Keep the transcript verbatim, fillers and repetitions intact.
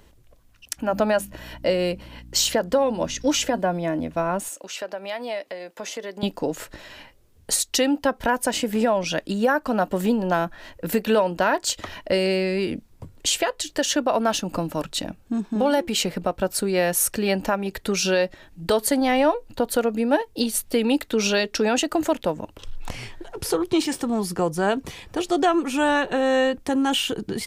Natomiast y, świadomość, uświadamianie was, uświadamianie y, pośredników, z czym ta praca się wiąże i jak ona powinna wyglądać, y, świadczy też chyba o naszym komforcie. Mhm. Bo lepiej się chyba pracuje z klientami, którzy doceniają to, co robimy i z tymi, którzy czują się komfortowo. Absolutnie się z tobą zgodzę. Też dodam, że ten nasz